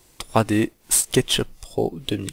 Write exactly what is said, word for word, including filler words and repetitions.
trois D SketchUp Pro deux mille